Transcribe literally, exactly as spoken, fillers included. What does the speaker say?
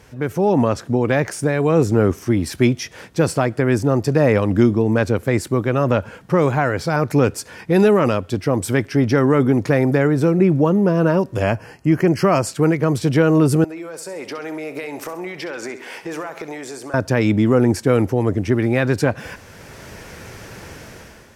Before Musk bought X, there was no free speech, just like there is none today on Google, Meta, Facebook, and other pro-Harris outlets. In the run-up to Trump's victory, Joe Rogan claimed there is only one man out there you can trust when it comes to journalism in the U S A. Joining me again from New Jersey is Racket News' Matt Taibbi, Rolling Stone former contributing editor.